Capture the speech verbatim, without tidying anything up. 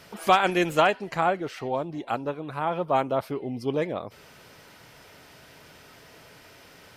war an den Seiten kahl geschoren, die anderen Haare waren dafür umso länger.